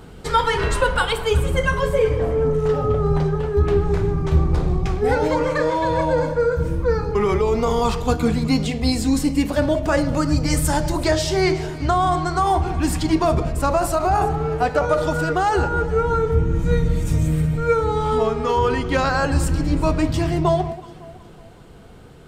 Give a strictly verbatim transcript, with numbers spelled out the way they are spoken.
Je m'en vais, je peux pas rester ici, c'est pas possible. Oh là là, non, je crois que l'idée du bisou, c'était vraiment pas une bonne idée, ça a tout gâché. Non, non, non, le Skilly Bob, ça va, ça va? Elle t'a pas trop fait mal? Oh non, les gars, le Skilly Bob est carrément...